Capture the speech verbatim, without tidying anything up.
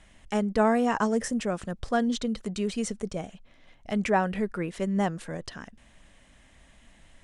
and Darya Alexandrovna plunged into the duties of the day, and drowned her grief in them for a time.